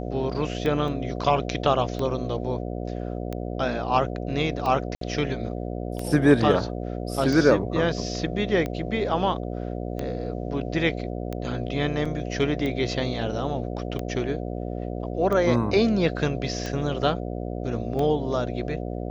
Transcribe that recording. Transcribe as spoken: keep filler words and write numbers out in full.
Bu Rusya'nın yukarıki taraflarında bu e, Ark neydi? Arktik çölü mü? Sibirya. Tarz, Sibirya mı? Yani Sibirya gibi ama e, bu direkt yani dünyanın en büyük çölü diye geçen yerde ama bu kutup çölü. Oraya hmm. en yakın bir sınırda böyle Moğollar gibi